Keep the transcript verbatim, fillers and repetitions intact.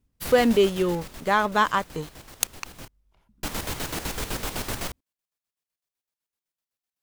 Fembeyo garba ate.